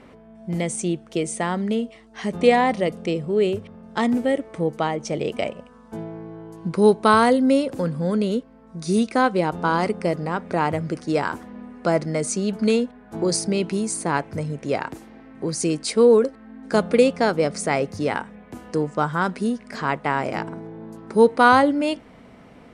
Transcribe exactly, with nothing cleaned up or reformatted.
नसीब के सामने हथियार रखते हुए अनवर भोपाल चले गए। भोपाल में उन्होंने घी का व्यापार करना प्रारंभ किया, पर नसीब ने उसमें भी साथ नहीं दिया। उसे छोड़ कपड़े का व्यवसाय किया तो वहां भी घाटा आया। भोपाल में